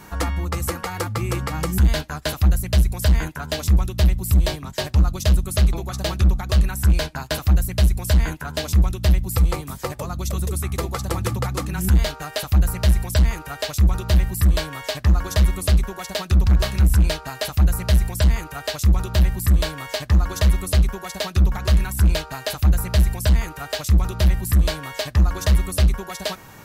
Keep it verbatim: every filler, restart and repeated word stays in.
pra poder sentar na pica. Senta, safada sempre se concentra. Gosto quando tu vem por cima. É bola gostoso que eu sei que tu gosta quando eu tô com a Glock na cinta. Safada sempre se concentra. Gosto quando tu vem por cima. É bola gostoso que eu sei que tu gosta quando eu tô com a Glock na cinta. Safada sempre se concentra. Gosto quando tu vem por cima. É bola gostoso que eu sei que tu gosta quando eu tô com a Glock na cinta. Safada sempre se concentra. Gosto quando tu vem por cima. É bola gostoso que eu sei que tu gosta quando eu tô com a Glock na cinta. Safada sempre se concentra. Gosto quando tu vem por cima. É bola gostoso que eu sei que tu gosta quando